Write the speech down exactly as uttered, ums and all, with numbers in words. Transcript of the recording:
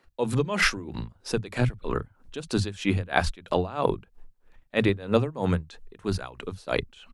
"Of the mushroom," said the caterpillar, just as if she had asked it aloud, and in another moment it was out of sight.